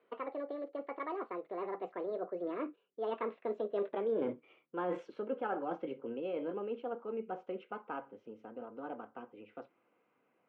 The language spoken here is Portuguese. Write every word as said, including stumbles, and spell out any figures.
acaba que eu não tenho muito tempo pra trabalhar, sabe? Porque eu levo ela pra escolinha, vou cozinhar, e aí acaba ficando sem tempo pra mim, né? Mas sobre o que ela gosta de comer, normalmente ela come bastante batata, assim, sabe? Ela adora batata, a gente faz